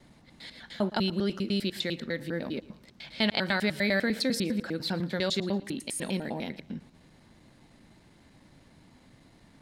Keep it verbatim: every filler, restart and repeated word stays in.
a weekly featured review. And our very first review comes from Jill Wilkes in Oregon.